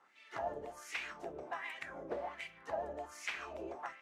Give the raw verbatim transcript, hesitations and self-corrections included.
Doesn't seem to matter what it does.